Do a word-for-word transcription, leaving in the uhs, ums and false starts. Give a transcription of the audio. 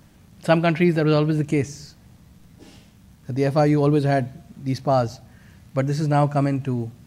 Some countries, that was always the case. That the F I U always had these powers. But this is now coming to